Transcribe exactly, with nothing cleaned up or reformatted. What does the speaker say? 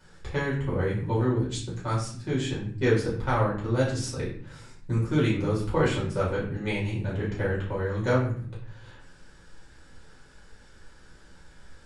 territory over which the Constitution gives it power to legislate, including those portions of it remaining under territorial government.